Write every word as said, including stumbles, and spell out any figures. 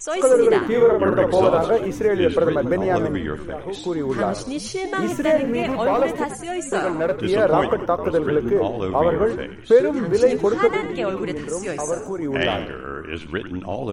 தீவிரப்படுத்தப்போவதாக இஸ்ரேலிய பிரதமர் பென்யாமின் நெதன்யாஹு கூறியுள்ளார். இஸ்ரேல் மீது பாலஸ்தீனர்கள் நடத்திய ராக்கெட் தாக்குதல்களுக்கு அவர்கள் பெரும் விலை கொடுக்க வேண்டும் என்றும் அவர் கூறியுள்ளார்.